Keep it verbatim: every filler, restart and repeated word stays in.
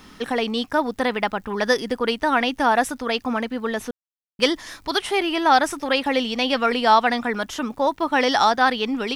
நீக்க உத்தரவிடப்பட்டுள்ளது. இதுகுறித்து அனைத்து அரசு துறைக்கும் அனுப்பியுள்ள சுற்றறிக்கையில் புதுச்சேரியில் அரசு துறைகளில் இணைய வழி ஆவணங்கள் மற்றும் கோப்புகளில் ஆதார் எண் வெளி